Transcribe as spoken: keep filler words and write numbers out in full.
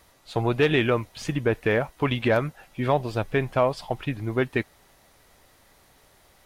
Son modèle est l'homme célibataire, polygame, vivant dans un penthouse rempli de nouvelles technologies.